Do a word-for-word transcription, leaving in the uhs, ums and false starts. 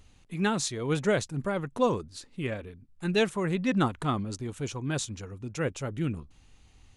Ignacio was dressed in private clothes, he added, and therefore he did not come as the official messenger of the Dread Tribunal.